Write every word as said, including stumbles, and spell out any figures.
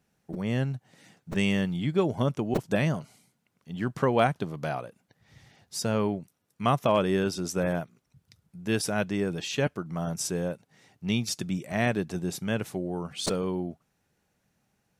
win, then you go hunt the wolf down, and you're proactive about it. So my thought is, is that this idea of the shepherd mindset needs to be added to this metaphor, so